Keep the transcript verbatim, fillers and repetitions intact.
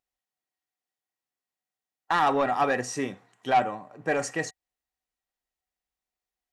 Ah, bueno, a ver, sí, claro. Pero es que